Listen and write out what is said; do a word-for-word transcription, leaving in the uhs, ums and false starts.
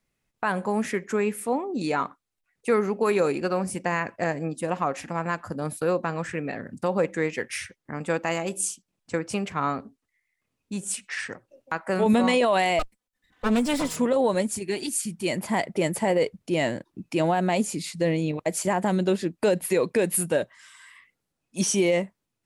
办公室追风一样，就是如果有一个东西大家呃你觉得好吃的话，那可能所有办公室里面的人都会追着吃，然后就是大家一起就是经常一起吃啊。跟我们没有哎，我们就是除了我们几个一起点菜点菜的点点外卖一起吃的人以外，其他他们都是各自有各自的一些